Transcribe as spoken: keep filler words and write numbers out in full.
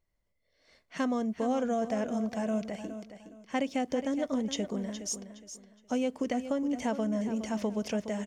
همان بار را در آن قرار دهید. حرکت دادن آن چگونه است؟ آیا کودکان می توانند این تفاوت را درک